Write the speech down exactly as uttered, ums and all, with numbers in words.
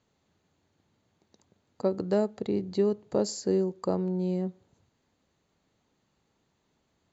когда придет посылка мне